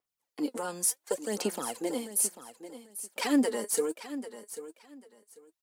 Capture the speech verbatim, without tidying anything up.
and it runs for thirty-five minutes. Candidates are a candidates are a candidates are a